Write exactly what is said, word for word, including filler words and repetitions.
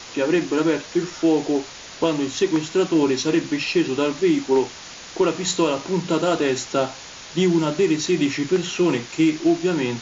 che avrebbero aperto il fuoco quando il sequestratore sarebbe sceso dal veicolo con la pistola puntata alla testa di una delle sedici persone che ovviamente